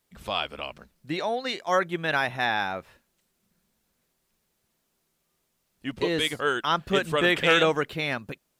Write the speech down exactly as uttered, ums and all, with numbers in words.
Five at Auburn. The only argument I have you put is Big Hurt I'm putting in front Big of Hurt over Cam, but